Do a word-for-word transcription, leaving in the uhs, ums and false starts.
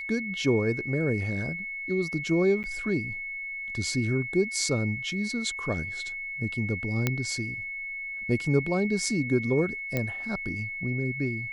good joy that Mary had, it was the joy of three, to see her good Son, Jesus Christ, making the blind to see. Making the blind to see, good Lord, and happy we may be.